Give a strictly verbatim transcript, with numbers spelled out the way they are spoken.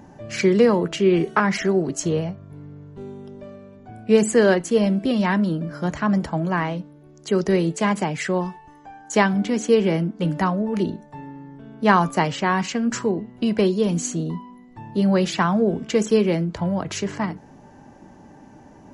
十六至二十五节。约瑟见便雅悯和他们同来，就对家宰说，将这些人领到屋里，要宰杀牲畜，预备宴席，因为晌午这些人同我吃饭。